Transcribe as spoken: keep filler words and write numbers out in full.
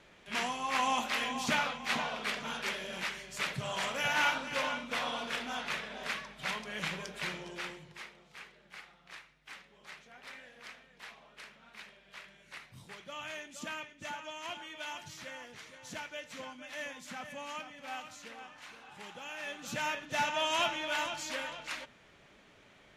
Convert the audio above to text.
ماه امشب مال منه، ستاره هم دنبال منه، تا مهر تو خدا امشب دوا میبخشه، شب جمعه شفا میبخشه، خدا امشب دوا میبخشه.